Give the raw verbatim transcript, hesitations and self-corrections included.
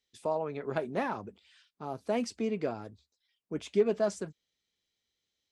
following it right now, but uh, thanks be to God, which giveth us the